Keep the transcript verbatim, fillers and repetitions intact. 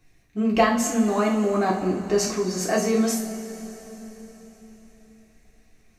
einen ganzen neun Monaten des Cruises. Also ihr müsst